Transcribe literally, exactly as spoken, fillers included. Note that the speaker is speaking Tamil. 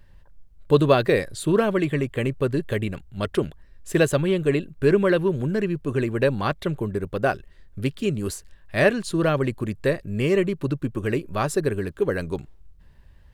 பொதுவாக, சூறாவளிகளைக் கணிப்பது கடினம் மற்றும் சில சமயங்களில் பெருமளவு முன்னறிவிப்புகளை விட மாற்றம் கொண்டிருப்பதால் விக்கிநியூஸ் ஏர்ல் சூறாவளி குறித்த நேரடி புதுப்பிப்புகளை வாசகர்களுக்கு வழங்கும்.